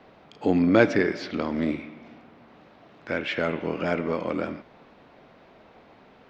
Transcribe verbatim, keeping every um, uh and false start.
امت اسلامی در شرق و غرب عالم